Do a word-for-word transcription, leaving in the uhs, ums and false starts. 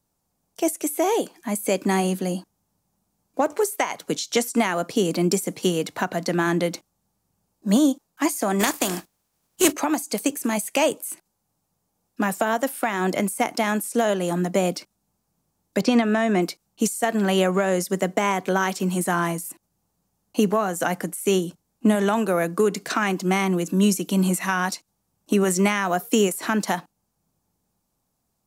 Qu'est-ce que c'est? I said naively. What was that which just now appeared and disappeared? Papa demanded. Me? I saw nothing. You promised to fix my skates. My father frowned and sat down slowly on the bed. But in a moment, he suddenly arose with a bad light in his eyes. He was, I could see, no longer a good, kind man with music in his heart. He was now a fierce hunter.